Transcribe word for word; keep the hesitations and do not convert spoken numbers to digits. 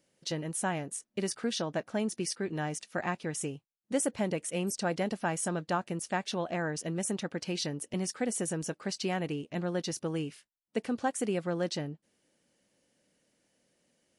and science, it is crucial that claims be scrutinized for accuracy. This appendix aims to identify some of Dawkins' factual errors and misinterpretations in his criticisms of Christianity and religious belief. The complexity of religion.